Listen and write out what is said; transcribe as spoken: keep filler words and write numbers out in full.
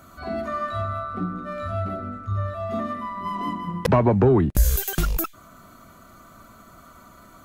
Baba Bowie.